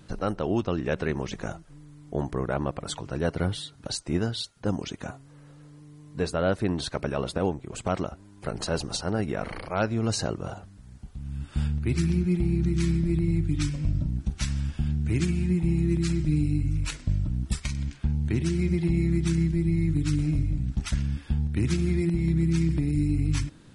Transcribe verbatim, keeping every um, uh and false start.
setanta-u del Lletra i Música, un programa per escoltar lletres vestides de música. Des d'ara fins cap allà a les deu amb qui us parla, Francesc Massana i a Ràdio La Selva.